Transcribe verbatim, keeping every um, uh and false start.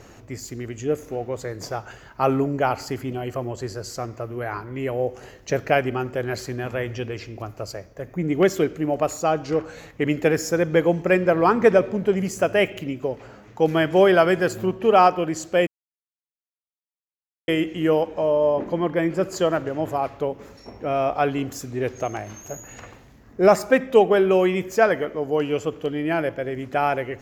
tantissimi vigili del fuoco senza allungarsi fino ai famosi sessantadue anni o cercare di mantenersi nel range dei cinquantasette. Quindi questo è il primo passaggio che mi interesserebbe comprenderlo anche dal punto di vista tecnico, come voi l'avete strutturato rispetto a io uh, come organizzazione abbiamo fatto uh, all'I N P S direttamente. L'aspetto quello iniziale, che lo voglio sottolineare per evitare che